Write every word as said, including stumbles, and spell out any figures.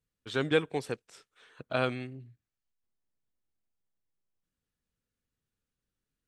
J'aime bien le concept. Euh,